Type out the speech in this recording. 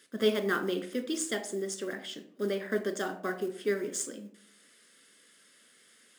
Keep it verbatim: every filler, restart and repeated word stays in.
But they had not made fifty steps in this direction when they heard the dog barking furiously.